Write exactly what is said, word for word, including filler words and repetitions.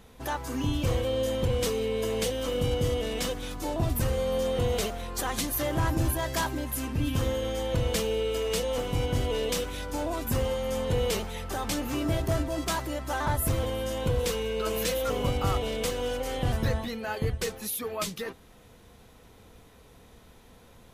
Qu'a prié, mon Dieu, chaque jour c'est la misère qu'a multiplié. Mon Dieu, tant pour venir d'un bon pas trépasser. Depuis la répétition, I'm get